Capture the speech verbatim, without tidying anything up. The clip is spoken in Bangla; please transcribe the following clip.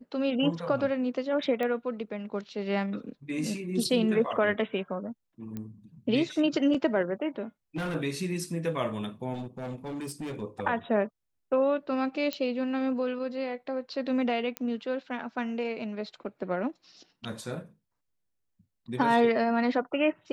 তুমি রিস্ক কোনটা ভালো? কতটা নিতে চাও সেটার উপর ডিপেন্ড করছে যে আমি উম, বেশি রিস্ক কিসে নিতে ইনভেস্ট পারবো না। করাটা সেফ হবে। হুম, রিস্ক বেশি, নিতে নিতে পারবে তাই তো? না না, বেশি রিস্ক নিতে পারবো না, কম কম কম রিস্ক নিয়ে করতে হবে। আচ্ছা, তো তোমাকে সেই জন্য আমি বলবো যে একটা হচ্ছে তুমি ডাইরেক্ট মিউচুয়াল ফান্ডে ইনভেস্ট করতে পারো। আচ্ছা, দিবাস। আর আহ, মানে সব থেকে